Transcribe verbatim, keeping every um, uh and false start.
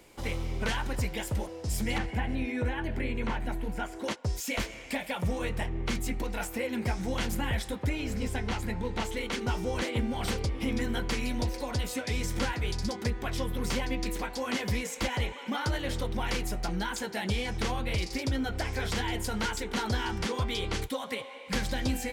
Ты рэп эти господ смерть, они рады принимать нас тут за скот. Всех, каково это идти под расстрельным конвоем, зная, что ты из несогласных был последним на воле. И может, именно ты мог в корне все исправить, но предпочел с друзьями пить спокойно вискарик. Мало ли что творится, там нас это не трогает. Именно так рождается насыпь на надгробии. Кто ты? Гражданин